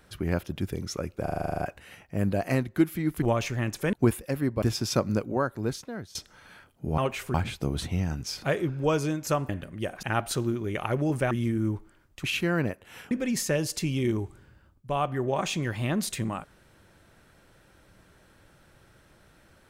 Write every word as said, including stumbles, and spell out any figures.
We have to do things like that. And uh, and good for you for wash your hands with everybody. This is something that work. Listeners, wash, for wash those hands. I, it wasn't something random. Yes, absolutely. I will value you to sharing it. Anybody says to you, Bob, you're washing your hands too much.